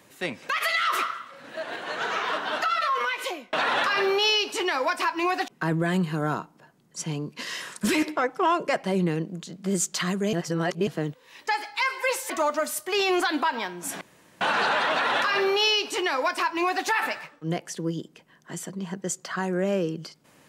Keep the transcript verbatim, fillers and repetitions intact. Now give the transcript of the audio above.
Think. That's enough! God almighty! I need to know what's happening with the... I rang her up, saying, Vic, I can't get there, you know, this tirade on my phone. Does every daughter of spleens and bunions? I need to know what's happening with the traffic. Next week, I suddenly had this tirade.